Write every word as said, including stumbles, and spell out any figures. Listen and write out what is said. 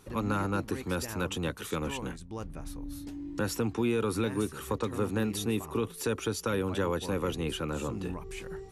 Ona natychmiast naczynia krwionośne. Następuje rozległy krwotok wewnętrzny i wkrótce przestają działać najważniejsze narządy.